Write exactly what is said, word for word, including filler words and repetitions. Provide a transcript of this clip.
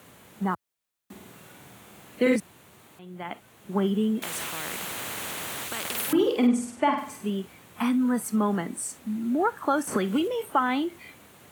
not. There's saying that waiting is hard. But if we inspect the endless moments more closely, we may find